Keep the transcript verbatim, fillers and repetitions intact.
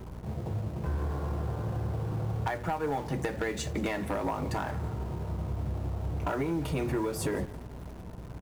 I probably won't take that bridge again for a long time. Armin came through Worcester